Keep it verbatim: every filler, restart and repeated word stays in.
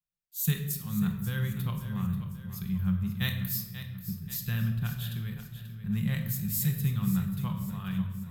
sits on that very top line. So you have the X with the stem attached to it, and the X is sitting on that top line